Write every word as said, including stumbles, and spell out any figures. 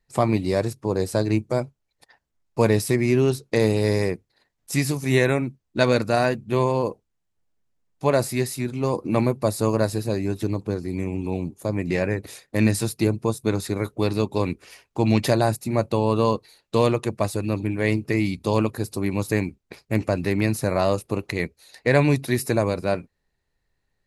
familiares por esa gripa, por ese virus, eh, sí sufrieron. La verdad, yo, por así decirlo, no me pasó, gracias a Dios, yo no perdí ningún familiar en, en esos tiempos, pero sí recuerdo con, con mucha lástima todo, todo lo que pasó en dos mil veinte y todo lo que estuvimos en, en pandemia encerrados, porque era muy triste, la verdad.